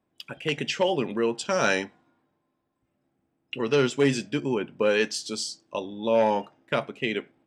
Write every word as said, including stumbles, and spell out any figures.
I can't control it in real time. Or there's ways to do it, but it's just a long, complicated